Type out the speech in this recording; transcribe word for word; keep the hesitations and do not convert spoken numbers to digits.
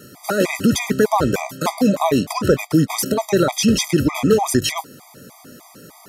Ai duce pe bandă. Acum ai Cooper Puig spate la cinci virgulă nouăzeci.